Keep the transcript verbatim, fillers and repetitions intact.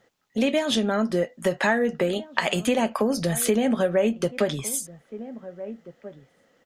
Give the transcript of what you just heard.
L'hébergement de The Pirate Bay a été la cause d'un célèbre raid de police.